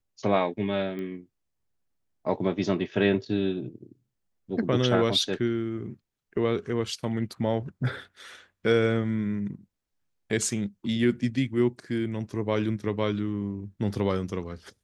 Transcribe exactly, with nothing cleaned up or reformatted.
sei lá, alguma, alguma visão diferente do, do Epá, que não, está a eu acho que acontecer. eu, a- eu acho que está muito mal. Ahm, É assim, e eu e digo eu que não trabalho um trabalho, não trabalho um trabalho.